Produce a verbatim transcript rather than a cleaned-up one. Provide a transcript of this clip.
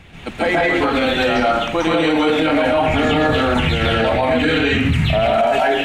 The paper that they uh, put in with them to help preserve their, their longevity. Uh, I,